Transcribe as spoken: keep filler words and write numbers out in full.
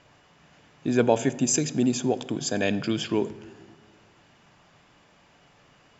It's about fifty six minutes' Walk to Saint Andrew's Road